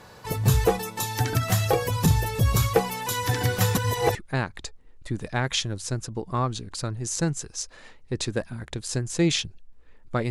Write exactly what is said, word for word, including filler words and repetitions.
To act, to the action of sensible objects on his senses, and to the act of sensation, by